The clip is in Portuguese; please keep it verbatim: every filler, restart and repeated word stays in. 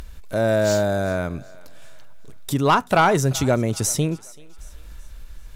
É, que lá atrás, antigamente, assim,